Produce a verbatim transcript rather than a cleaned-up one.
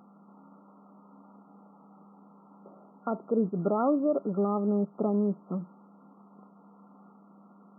Открыть браузер, главную страницу.